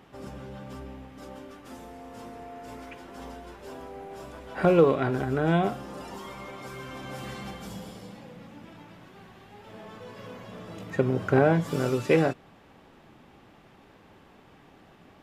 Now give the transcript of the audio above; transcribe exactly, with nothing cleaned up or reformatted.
Halo anak-anak. Semoga selalu sehat.